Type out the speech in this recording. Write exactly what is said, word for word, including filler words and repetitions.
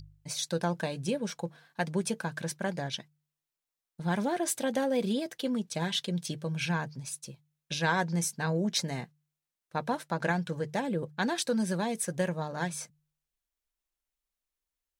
что толкает девушку от бутика к распродаже. Варвара страдала редким и тяжким типом жадности. Жадность научная. Попав по гранту в Италию, она, что называется, дорвалась.